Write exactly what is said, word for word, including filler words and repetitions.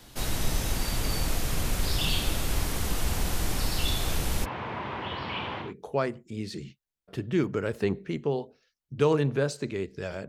Quite easy to do, but I think people don't investigate that.